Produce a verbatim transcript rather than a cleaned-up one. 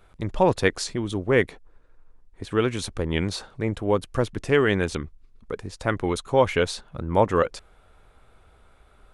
In politics, he was a Whig. His religious opinions leaned towards Presbyterianism, but his temper was cautious and moderate.